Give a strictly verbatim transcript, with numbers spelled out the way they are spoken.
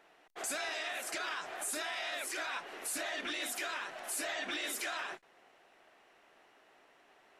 ЦСКА! ЦСКА! Цель близка! Цель близка!